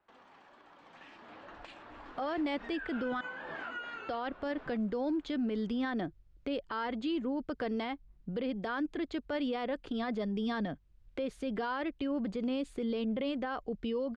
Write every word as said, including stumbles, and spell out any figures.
अनैतिक दुआएं तौर पर कंडोम च मिलदियां न ते आरजी रूप कन्नै बृहदान्त्र च भरियै रक्खियां जंदियां न ते सिगार ट्यूब जनेह् सिलेंडरें दा उपयोग